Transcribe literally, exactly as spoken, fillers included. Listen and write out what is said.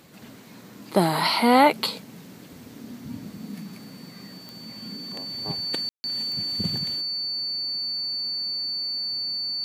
The heck?